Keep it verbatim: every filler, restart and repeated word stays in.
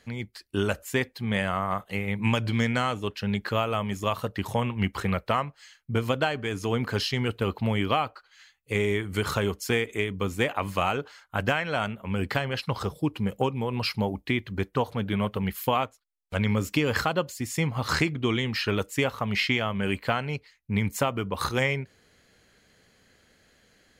לצאת מהמדמנה הזאת שנקרא לה המזרח התיכון מבחינתם, בוודאי באזורים קשים יותר כמו עיראק וכיוצא בזה, אבל עדיין לאמריקאים יש נוכחות מאוד מאוד משמעותית בתוך מדינות המפרץ. אני מזכיר, אחד הבסיסים הכי גדולים של הצי החמישי האמריקני נמצא בבחריין,